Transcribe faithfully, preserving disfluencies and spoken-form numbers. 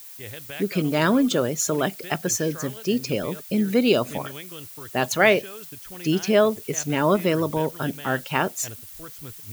You can now enjoy select episodes of Detailed in video form. That's right. Detailed is now available on R C A T's